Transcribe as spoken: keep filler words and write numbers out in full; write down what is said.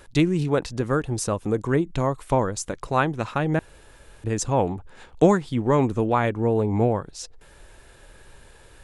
Daily he went to divert himself in the great dark forest that climbed the high mountain of his home, or he roamed the wide rolling moors.